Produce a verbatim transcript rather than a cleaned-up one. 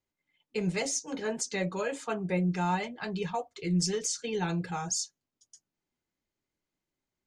Im Westen grenzt der Golf von Bengalen an die Hauptinsel Sri Lankas.